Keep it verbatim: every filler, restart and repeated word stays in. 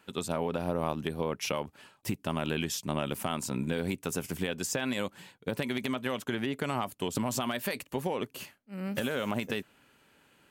Och, så här, och det här har aldrig hörts av tittarna eller lyssnarna eller fansen. Det har hittats efter flera decennier. Och jag tänker, vilket material skulle vi kunna ha haft då som har samma effekt på folk? Mm. Eller hur? Man hittar